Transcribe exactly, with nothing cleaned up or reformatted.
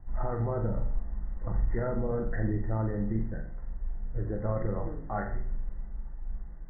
Her mother, of German and Italian descent, is the daughter of artists.